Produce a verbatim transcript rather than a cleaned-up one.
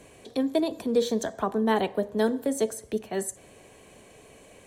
Infinite conditions are problematic with known physics because